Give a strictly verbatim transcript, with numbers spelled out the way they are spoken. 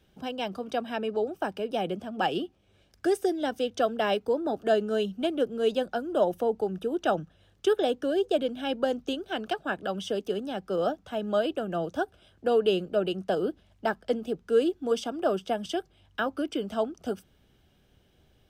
hai nghìn không trăm hai mươi tư và kéo dài đến tháng bảy. Cưới xin là việc trọng đại của một đời người nên được người dân Ấn Độ vô cùng chú trọng. Trước lễ cưới, gia đình hai bên tiến hành các hoạt động sửa chữa nhà cửa, thay mới đồ nội thất, đồ điện, đồ điện tử, đặt in thiệp cưới, mua sắm đồ trang sức, áo cưới truyền thống, thực